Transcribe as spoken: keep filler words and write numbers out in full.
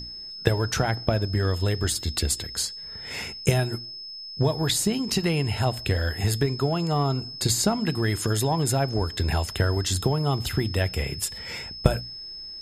that were tracked by the Bureau of Labor Statistics. And what we're seeing today in healthcare has been going on to some degree for as long as I've worked in healthcare, which is going on three decades. But